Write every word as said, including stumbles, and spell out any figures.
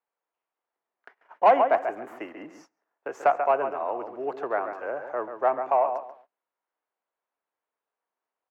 Are you better than Thebes, that sat by the Nile with water round her, her rampart